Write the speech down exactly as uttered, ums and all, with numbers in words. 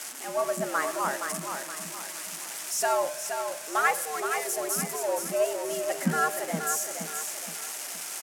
and what was in my heart. So, so my four years in school gave me the confidence